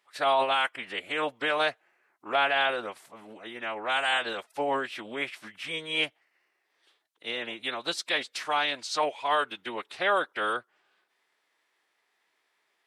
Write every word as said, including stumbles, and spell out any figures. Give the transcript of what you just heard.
looks all like he's a hillbilly right out of the, you know, right out of the forest of West Virginia. And, he, you know, this guy's trying so hard to do a character.